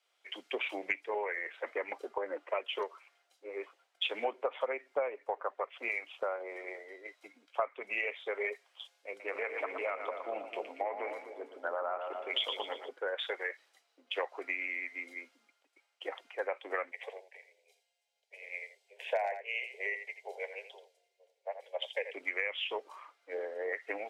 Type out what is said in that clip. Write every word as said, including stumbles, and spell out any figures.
tutto subito, e sappiamo che poi nel calcio eh, c'è molta fretta e poca pazienza, e il fatto di essere eh, di aver cambiato appunto un modo nella Lazio, penso come potrebbe essere il gioco di, di che, ha, che ha dato grandi frutti di Inzaghi, e ovviamente un, un aspetto diverso eh, e un,